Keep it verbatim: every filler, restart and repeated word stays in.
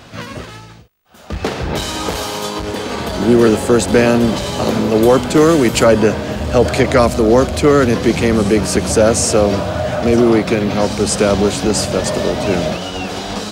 We were the first band on the Warped Tour. We tried to help kick off the Warped Tour, and it became a big success, so maybe we can help establish this festival too.